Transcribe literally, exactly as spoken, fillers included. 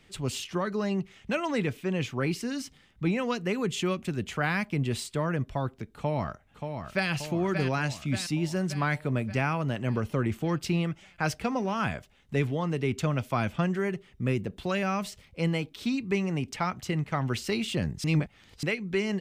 was struggling not only to finish races, but you know what? They would show up to the track and just start and park the car. Car. Fast car, forward to the last car, few seasons, car, Michael car, McDowell and that number thirty-four team has come alive. They've won the Daytona five hundred, made the playoffs, and they keep being in the top ten conversations. They've been